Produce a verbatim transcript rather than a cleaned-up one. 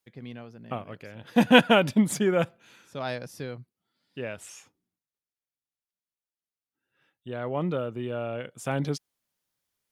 Camino is a name. Oh, okay. I didn't see that. So I assume. Yes. Yeah, I wonder. The uh, scientists